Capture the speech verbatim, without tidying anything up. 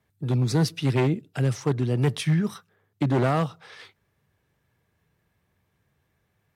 de nous inspirer à la fois de la nature et de l'art.